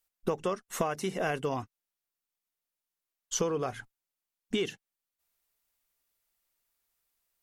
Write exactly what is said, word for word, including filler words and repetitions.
Doktor Fatih Erdoğan. Sorular. bir.